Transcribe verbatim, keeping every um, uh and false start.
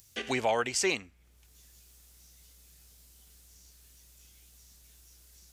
we've already seen.